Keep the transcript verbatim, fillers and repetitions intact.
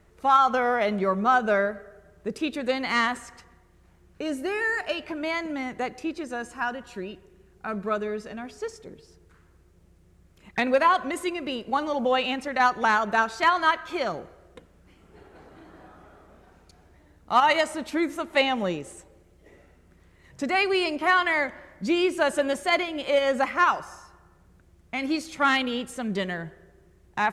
father and your mother, the teacher then asked, is there a commandment that teaches us how to treat our brothers and our sisters? And without missing a beat, one little boy answered out loud, thou shalt not kill. Ah, yes, the truths of families. Today we encounter Jesus, and the setting is a house, and he's trying to eat some dinner